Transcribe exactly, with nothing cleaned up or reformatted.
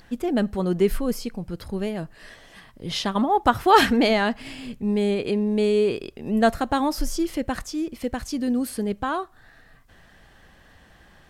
même pour nos défauts aussi qu'on peut trouver euh, charmants parfois, mais, euh, mais, mais notre apparence aussi fait partie, fait partie de nous. Ce n'est pas...